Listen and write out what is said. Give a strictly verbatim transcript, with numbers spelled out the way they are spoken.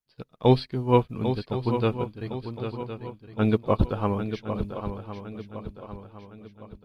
ausgeworfen und wird darunter angebrachte Hammer angebrachte Hammer angebrachte Hammer angebrachte Hammer angebrachte